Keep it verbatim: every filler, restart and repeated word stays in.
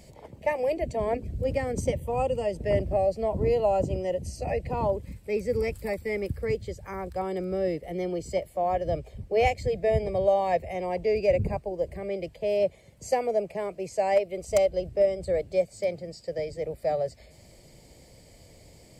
Come winter time, we go and set fire to those burn piles, not realising that it's so cold, these little ectothermic creatures aren't going to move, and then we set fire to them. We actually burn them alive, and I do get a couple that come into care. Some of them can't be saved, and sadly burns are a death sentence to these little fellas.